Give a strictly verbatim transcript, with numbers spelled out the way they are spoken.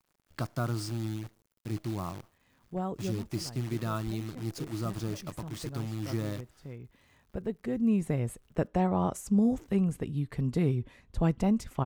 katarzní rituál. Že ty s tím vydáním něco uzavřeš a pak už se to může... But the good news is that there are small things that you can do to identify